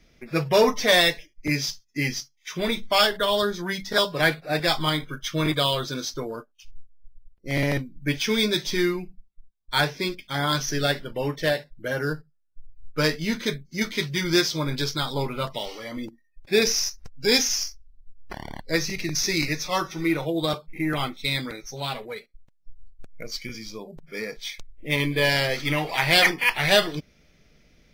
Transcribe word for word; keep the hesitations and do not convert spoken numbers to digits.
The Bowtech is is twenty-five dollars retail, but I I got mine for twenty dollars in a store. And between the two, I think I honestly like the Bowtech better. But you could you could do this one and just not load it up all the way. I mean, this this as you can see, it's hard for me to hold up here on camera. It's a lot of weight. That's because he's a little bitch. And uh, you know, I haven't I haven't